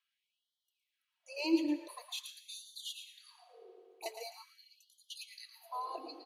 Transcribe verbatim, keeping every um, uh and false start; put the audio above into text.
The angel touched his shoe, and then he identified